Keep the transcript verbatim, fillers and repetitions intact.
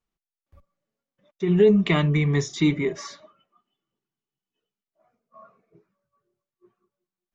Children can be mischievous.